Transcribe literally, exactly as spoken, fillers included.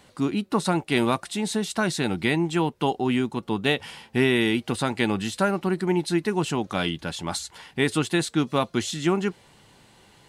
いっ都さん県ワクチン接種体制の現状ということで、えー、いっ都さん県の自治体の取り組みについてご紹介いたします。えー、そしてスクープアップしちじよんじゅっ